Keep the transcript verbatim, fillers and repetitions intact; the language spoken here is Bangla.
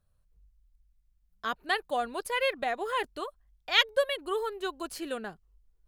আপনার কর্মচারীর ব্যবহার তো একদমই গ্রহণযোগ্য ছিল না।